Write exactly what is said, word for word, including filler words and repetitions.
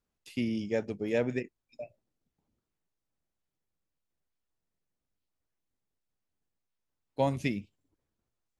ठीक है, तो भैया अभी देख। कौन सी?